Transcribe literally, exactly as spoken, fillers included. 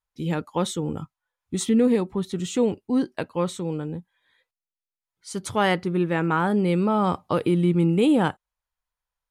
de her gråzoner. Hvis vi nu hæver prostitution ud af gråzonerne, så tror jeg, at det vil være meget nemmere at eliminere